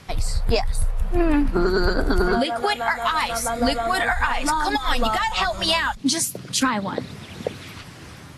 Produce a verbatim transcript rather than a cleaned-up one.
Ice, yes. Mm. Liquid or ice? Liquid or ice? Come on, you gotta help me out. Just try one.